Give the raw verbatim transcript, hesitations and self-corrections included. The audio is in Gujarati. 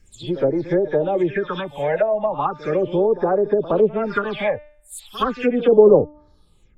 કરી છે તેના વિશે તમે કોયડાઓમાં વાત કરો છો ત્યારે તે પરેશાન કરે છે. સ્પષ્ટ રીતે બોલો.